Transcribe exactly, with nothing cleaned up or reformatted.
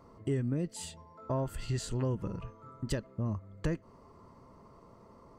image of his lover. Chat. Oh, take